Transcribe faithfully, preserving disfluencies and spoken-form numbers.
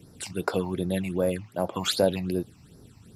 the code in any way. I'll post that in the